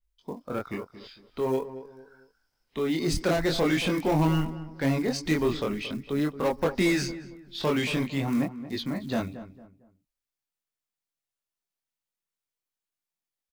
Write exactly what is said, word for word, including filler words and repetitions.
इसको रख लो। तो तो ये इस तरह के सॉल्यूशन को हम कहेंगे स्टेबल सॉल्यूशन। तो ये प्रॉपर्टीज सॉल्यूशन की हमने इसमें जानी।